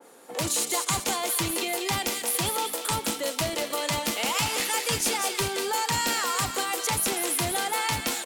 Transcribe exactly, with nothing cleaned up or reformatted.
Uchta opa singillar sevib qopti bir bola. Ey Xadicha gullala, parchasi zilola.